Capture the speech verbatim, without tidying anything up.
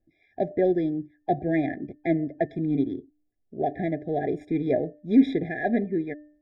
of building a brand and a community, what kind of Pilates studio you should have and who you're